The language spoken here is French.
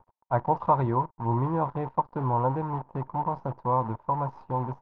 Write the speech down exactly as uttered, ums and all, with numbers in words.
A contrario, vous minorez fortement l'indemnité compensatoire de formation des